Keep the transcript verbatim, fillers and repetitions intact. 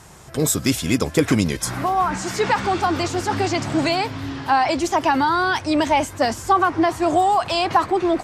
Réponse au défilé dans quelques minutes. Bon, je suis super contente des chaussures que j'ai trouvées euh, et du sac à main. Il me reste cent vingt-neuf euros et par contre mon